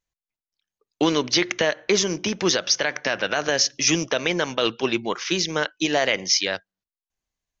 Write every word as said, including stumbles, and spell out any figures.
Un objecte és un tipus abstracte de dades juntament amb el polimorfisme i l'herència.